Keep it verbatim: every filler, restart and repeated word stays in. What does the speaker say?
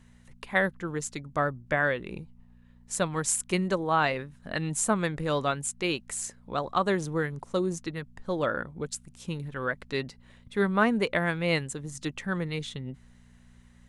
with characteristic barbarity. Some were skinned alive, and some impaled on stakes, while others were enclosed in a pillar which the king had erected to remind the Arameans of his determination